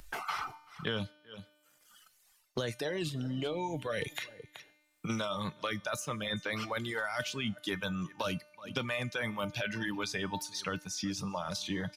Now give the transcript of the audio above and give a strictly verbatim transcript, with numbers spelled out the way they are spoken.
Yeah, yeah. Like, there is no break. No, like, that's the main thing. When you're actually given, like, like the main thing when Pedri was able to start the season last year